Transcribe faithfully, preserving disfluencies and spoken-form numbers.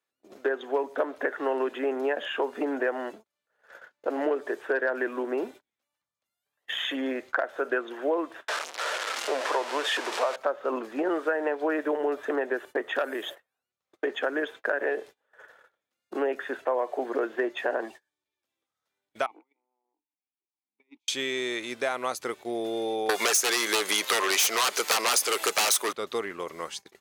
dezvoltăm tehnologie în ea și o vindem în multe țări ale lumii. Și ca să dezvolți un produs și după asta să-l vinzi, ai nevoie de o mulțime de specialiști. Specialiști care nu existau acum vreo zece ani. Da. Și ideea noastră cu meseriile viitorului și nu atât a noastră cât a ascultătorilor noștri.